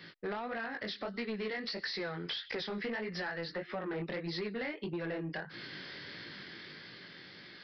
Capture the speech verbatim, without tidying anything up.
L'obra es pot dividir en seccions, que són finalitzades de forma imprevisible i violenta.